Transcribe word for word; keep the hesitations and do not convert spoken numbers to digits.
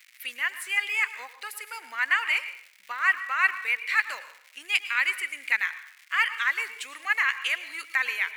Financial ᱨᱮᱭᱟᱜ ᱚᱠᱛᱚ ᱥᱤᱢᱟᱹ ᱢᱟᱱᱟᱣ ᱨᱮ ᱵᱟᱨ ᱵᱟᱨ ᱵᱮᱨᱛᱷᱟᱜ ᱫᱚ ᱤᱧᱮ ᱟᱹᱲᱤᱥ ᱤᱫᱤᱧ ᱠᱟᱱᱟ ᱟᱨ ᱟᱞᱮ ᱡᱩᱨᱢᱟᱱᱟ ᱮᱢ ᱦᱩᱭᱩᱜ ᱛᱟᱞᱮᱭᱟ ᱾